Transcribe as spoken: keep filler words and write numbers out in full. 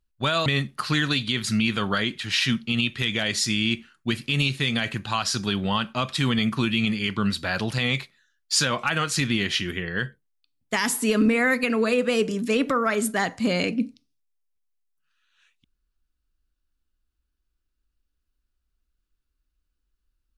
Well, Mint clearly gives me the right to shoot any pig I see with anything I could possibly want, up to and including an Abrams battle tank. So I don't see the issue here. That's the American way, baby. Vaporize that pig.